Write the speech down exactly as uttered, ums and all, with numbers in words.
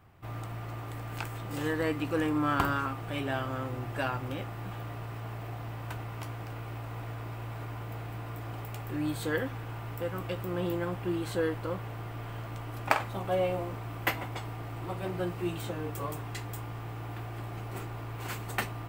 Ready ko lang yung mga kailangang gamit. Tweezer. Pero ito mahinang tweezer to. Saan kaya yung magandang tweezer ko?